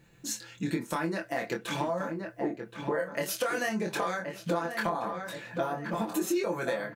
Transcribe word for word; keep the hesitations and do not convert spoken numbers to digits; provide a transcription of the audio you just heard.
You can find them at guitar, at guitar, at starland guitar dot com. Um, hope to see you over there.